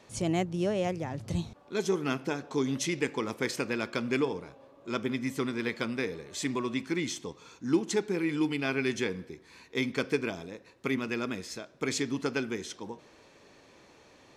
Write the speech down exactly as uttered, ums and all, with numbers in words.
Se ne è a Dio e agli altri. La giornata coincide con la festa della Candelora, la benedizione delle candele, simbolo di Cristo, luce per illuminare le genti. E in cattedrale, prima della messa, presieduta dal vescovo,